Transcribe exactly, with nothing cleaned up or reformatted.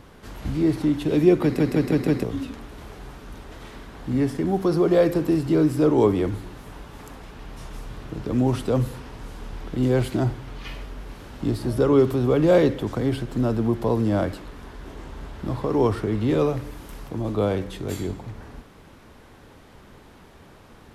Если человек это, это, это, это делает, если ему позволяет это сделать здоровьем, потому что, конечно, если здоровье позволяет, то, конечно, это надо выполнять. Но хорошее дело помогает человеку.